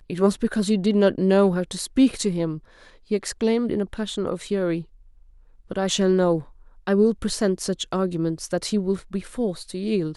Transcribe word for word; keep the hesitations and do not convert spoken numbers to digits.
"It was because you did not know how to speak to him," he exclaimed in a passion of fury. "But I shall know. I will present such arguments that he will be forced to yield."